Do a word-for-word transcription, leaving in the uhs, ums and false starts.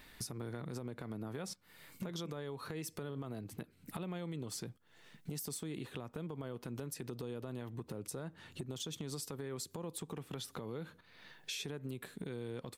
Zamykamy nawias. Także dają hejs permanentny, ale mają minusy. Nie stosuję ich latem, bo mają tendencję do dojadania w butelce. Jednocześnie zostawiają sporo cukrów resztkowych. Średnik yy, od